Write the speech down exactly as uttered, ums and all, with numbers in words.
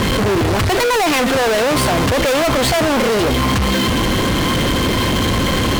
Acá tengo el ejemplo de un santo que iba a cruzar un río.